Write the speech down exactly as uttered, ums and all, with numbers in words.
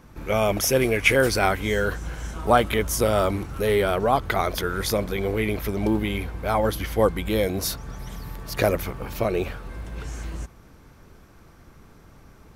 um, setting their chairs out here like it's um, a uh, rock concert or something and waiting for the movie hours before it begins. It's kind of funny.